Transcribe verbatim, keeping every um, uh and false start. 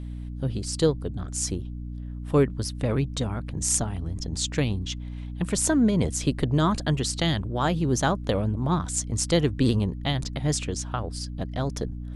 though he still could not see, for it was very dark and silent and strange, and for some minutes he could not understand why he was out there on the moss instead of being in Aunt Esther's house at Elton,